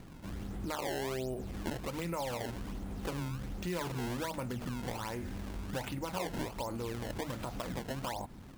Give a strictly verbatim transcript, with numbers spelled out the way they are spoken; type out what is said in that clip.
เราจะไม่รอจนที่เรารู้ว่ามันเป็นคุณร้ายบอกคิดว่าถ้าเอาหัวก่อนเลยก็เหมือนตัดไปตกต้นต่อ